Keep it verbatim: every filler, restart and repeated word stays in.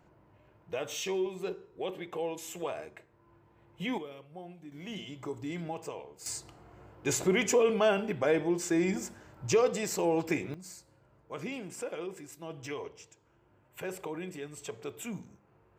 That shows what we call swag. You are among the league of the immortals. The spiritual man, the Bible says, judges all things, but he himself is not judged. First Corinthians chapter two.